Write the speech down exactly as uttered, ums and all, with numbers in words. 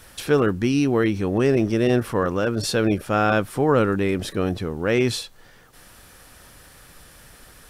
Filler B, where you can win and get in for eleven seventy-five. Four Notre Dame's going to a race.